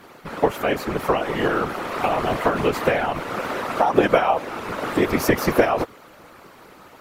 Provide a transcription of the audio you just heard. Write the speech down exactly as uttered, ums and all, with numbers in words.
Of course, facing the front here, um, I'll turn this down, probably about fifty, sixty thousand.